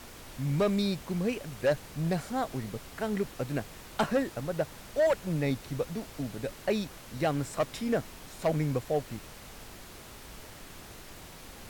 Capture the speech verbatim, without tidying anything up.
ꯃꯃꯤ ꯀꯨꯝꯍꯩ ꯑꯗꯨꯗ ꯅꯍꯥ ꯑꯣꯏꯔꯤꯕ ꯀꯥꯡꯂꯨꯞ ꯑꯗꯨꯅ ꯑꯍꯜ ꯑꯃꯗ ꯑꯣꯠ-ꯅꯩꯈꯤꯕ ꯑꯗꯨ ꯎꯕꯗ ꯑꯩ ꯌꯥꯝꯅ ꯁꯥꯊꯤꯅ ꯁꯥꯎꯅꯤꯡꯕ ꯐꯥꯎꯈꯤ꯫